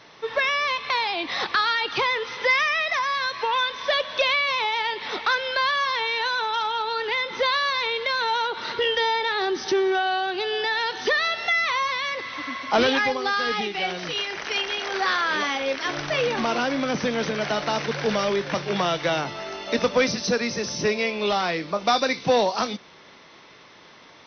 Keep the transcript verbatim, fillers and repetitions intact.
Rain, I can stand up once again on my own, and I know that I'm strong enough to man. Alam niyo po mga kaibigan, and she is singing live. Ang saya. Maraming mga singers na natatakot umawit pag umaga. Ito po si Charisse singing live. Magbabalik po ang